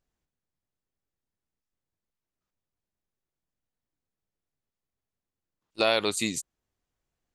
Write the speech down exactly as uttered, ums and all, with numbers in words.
Claro, sí,